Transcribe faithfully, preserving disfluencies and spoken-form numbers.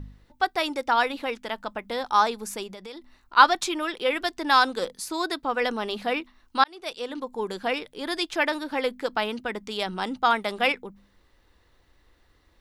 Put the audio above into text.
முப்பத்தைந்து தாழிகள் திறக்கப்பட்டு ஆய்வு செய்ததில் அவற்றினுள் எழுபத்து நான்கு சூது பவளமணிகள், மனித எலும்புக்கூடுகள், இறுதிச் சடங்குகளுக்கு பயன்படுத்திய மண்பாண்டங்கள்